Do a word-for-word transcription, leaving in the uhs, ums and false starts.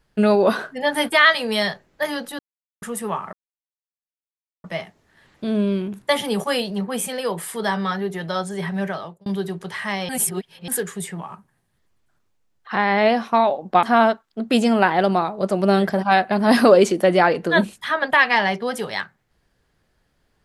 跟着我。那在家里面，那就就出去玩儿呗。嗯，但是你会你会心里有负担吗？就觉得自己还没有找到工作，就不太有心思出去玩儿。还好吧，他毕竟来了嘛，我总不能和他让他和我一起在家里蹲。那他们大概来多久呀？